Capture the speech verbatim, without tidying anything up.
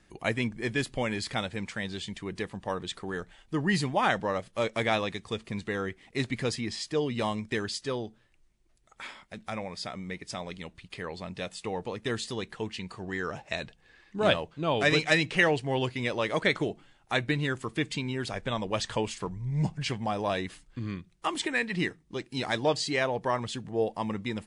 I think at this point is kind of him transitioning to a different part of his career. The reason why I brought up a, a guy like a Cliff Kingsbury is because he is still young. There is still, I, I don't want to sound, make it sound like, you know, Pete Carroll's on death's door, but like there's still a coaching career ahead. Right. You know? No, I think I think Carroll's more looking at like, okay, cool. I've been here for fifteen years. I've been on the West Coast for much of my life. Mm-hmm. I'm just going to end it here. Like, you know, I love Seattle. I brought him a Super Bowl. I'm going to be in the